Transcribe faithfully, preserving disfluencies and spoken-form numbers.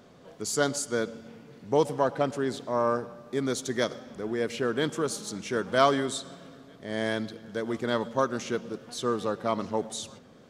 the sense that both of our countries are in this together, that we have shared interests and shared values, and that we can have a partnership that serves our common hopes.